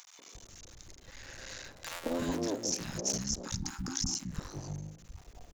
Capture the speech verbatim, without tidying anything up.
прямая трансляция спартак арсенал